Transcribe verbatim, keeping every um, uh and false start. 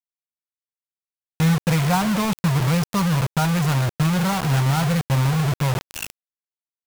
entregando sus restos mortales a la tierra, la madre común de todos.